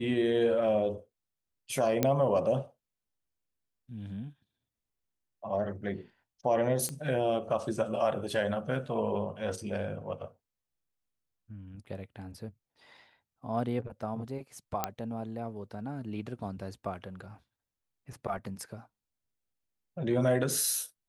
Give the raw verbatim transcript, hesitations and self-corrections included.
ये अ, चाइना में हुआ था। हम्म। और लाइक फॉरेनर्स काफी ज्यादा आ रहे थे चाइना पे, तो इसलिए हुआ था। हम्म करेक्ट आंसर। और ये बताओ मुझे, एक स्पार्टन वाला वो था ना, लीडर कौन था स्पार्टन का, स्पार्टन्स का? लियोनाइडस।